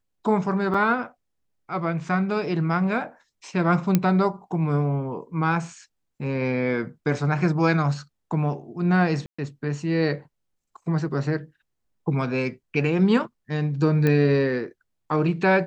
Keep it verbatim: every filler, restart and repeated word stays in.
conforme va avanzando el manga, se van juntando como más eh, personajes buenos, como una es- especie, ¿cómo se puede hacer? Como de gremio, en donde ahorita